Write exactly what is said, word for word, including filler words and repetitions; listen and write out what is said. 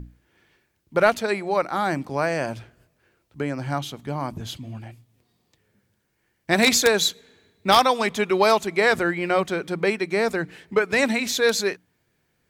But I tell you what, I am glad to be in the house of God this morning. And he says, not only to dwell together, you know, to, to be together, but then he says that